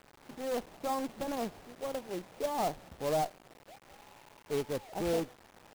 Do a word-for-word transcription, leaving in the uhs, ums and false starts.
do a strong finish. What have we got? Well, that is a big